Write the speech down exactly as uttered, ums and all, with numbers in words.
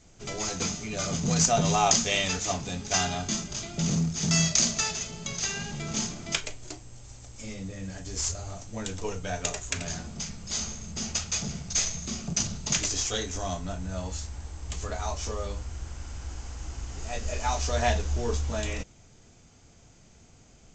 I wanted to, you know, want to sound like a live band or something, kind of. And then I just uh, wanted to build it back up from there. Just a straight drum, nothing else. For the outro. At, at outro, I had the chorus playing.